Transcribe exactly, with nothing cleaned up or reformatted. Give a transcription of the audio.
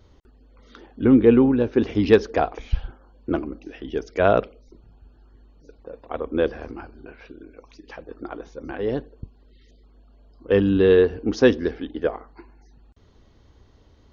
اللونجة الأولى في الحجاز كار، نغمة الحجاز كار تعرضنا لها مع في الوقت اللي تحدثنا على السماعيات، المسجلة في الإذاعة.